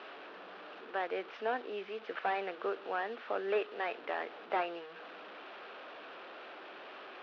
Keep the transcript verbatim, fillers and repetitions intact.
but it's not easy to find a good one for late night di- dining.